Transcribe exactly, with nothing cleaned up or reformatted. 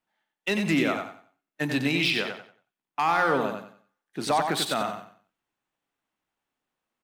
India, Indonesia, Ireland, Kazakhstan,